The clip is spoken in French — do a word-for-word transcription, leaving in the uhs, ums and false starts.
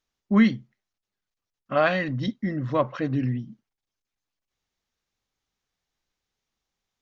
Oui, Rahel dit une voix près de lui.